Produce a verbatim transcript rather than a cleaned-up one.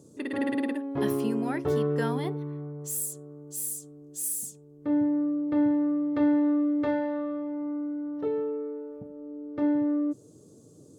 A few more, keep going. S, s, s.